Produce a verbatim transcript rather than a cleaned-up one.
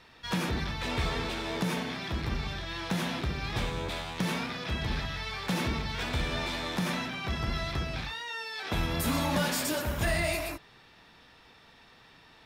Too much to think.